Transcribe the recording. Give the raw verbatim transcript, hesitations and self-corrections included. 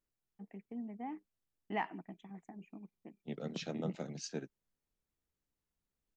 كان في الفيلم ده. لا، ما كانش احمد سعد، مش موجود في الفيلم. يبقى مش همام في امستردام.